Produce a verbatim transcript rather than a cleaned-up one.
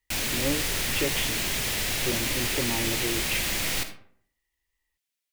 No objections to an inter minor breach.